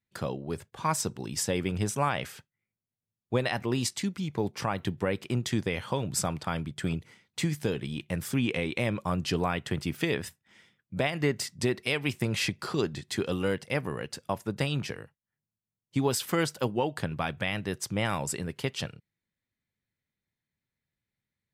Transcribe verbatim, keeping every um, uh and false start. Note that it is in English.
with possibly saving his life. When at least two people tried to break into their home sometime between two thirty and three a.m. on July twenty-fifth, Bandit did everything she could to alert Everett of the danger. He was first awoken by Bandit's meows in the kitchen.